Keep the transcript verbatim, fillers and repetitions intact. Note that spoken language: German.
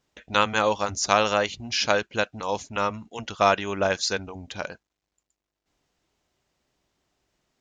nahm er auch an zahlreichen Schallplattenaufnahmen und Radio-Live-Sendungen teil.